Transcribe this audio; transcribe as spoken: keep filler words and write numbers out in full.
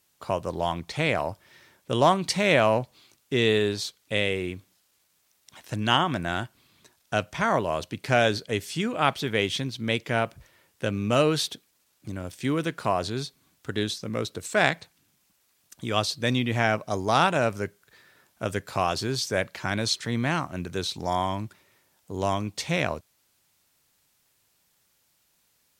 called the long tail. The long tail is a phenomena of power laws because a few observations make up the most, you know, a few of the causes produce the most effect. You also then you have a lot of the of the causes that kind of stream out into this long, long tail.